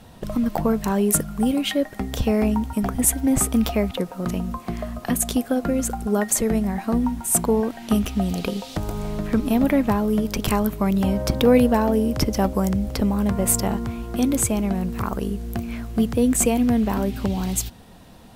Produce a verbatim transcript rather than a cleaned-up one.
on the core values of leadership, caring, inclusiveness, and character building. Us Key Clubbers love serving our home, school, and community. From Amador Valley to California to Doherty Valley to Dublin to Monte Vista and to San Ramon Valley, we thank San Ramon Valley Kiwanis